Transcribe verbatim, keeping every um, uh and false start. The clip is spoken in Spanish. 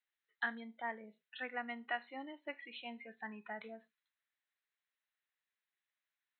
ambientales, reglamentaciones, exigencias sanitarias.